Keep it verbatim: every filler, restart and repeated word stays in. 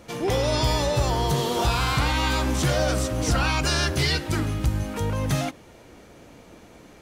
Oh, I'm just trying to get through.